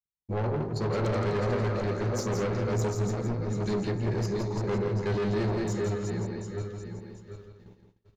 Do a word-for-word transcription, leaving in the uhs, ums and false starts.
Morgen soll eine Ariane-Rakete zur Weltreise fliegen, für den G P S-Weg Galileo.